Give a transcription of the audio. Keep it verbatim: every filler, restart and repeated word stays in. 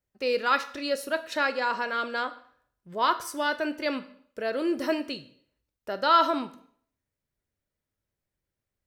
ते राष्ट्रियसुरक्षायाः नाम्ना वाक्स्वातन्त्र्यं प्ररुन्धन्ति तदाहं